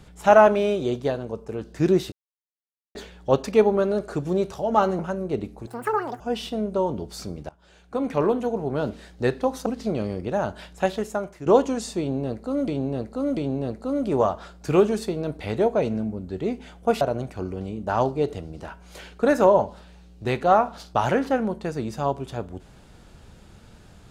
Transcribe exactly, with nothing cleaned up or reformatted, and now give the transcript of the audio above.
사람이 얘기하는 것들을 들으시고, 어떻게 보면은 그분이 더 많은 하는 게 리크루팅 훨씬 더 높습니다. 그럼 결론적으로 보면 네트워크 리크루팅 영역이란 사실상 들어줄 수 있는 끈기 있는 끈기 있는 끈기와 들어줄 수 있는 배려가 있는 분들이 훨씬 라는 결론이 나오게 됩니다. 그래서 내가 말을 잘못해서 이 사업을 잘 못